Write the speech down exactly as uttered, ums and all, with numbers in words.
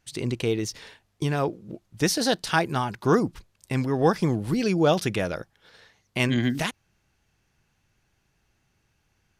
to indicate is, you know, this is a tight-knot group, and we're working really well together. And mm-hmm. that